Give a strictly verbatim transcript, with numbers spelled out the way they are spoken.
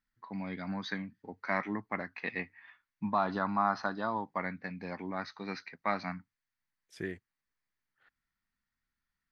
como digamos, enfocarlo para que vaya más allá o para entender las cosas que pasan. Sí.